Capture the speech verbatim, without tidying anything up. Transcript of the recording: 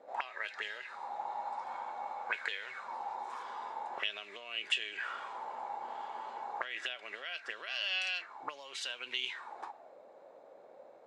pot right there, right there, and I'm going to raise that one to right there, right below seventy.